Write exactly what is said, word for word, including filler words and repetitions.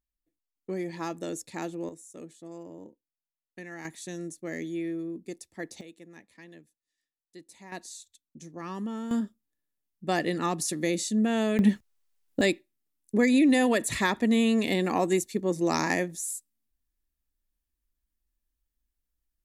where you have those casual social interactions where you get to partake in that kind of detached drama, but in observation mode, like where you know what's happening in all these people's lives.